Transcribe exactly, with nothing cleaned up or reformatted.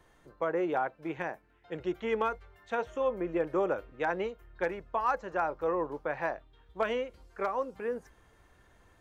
बड़े याट भी हैं। इनकी कीमत छह सौ मिलियन डॉलर यानी करीब पाँच हजार करोड़ रुपए है। वहीं क्राउन प्रिंस